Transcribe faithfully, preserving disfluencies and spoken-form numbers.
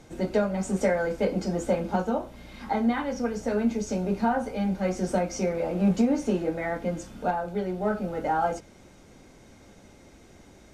that don't necessarily fit into the same puzzle. And that is what is so interesting, because in places like Syria, you do see Americans uh, really working with allies.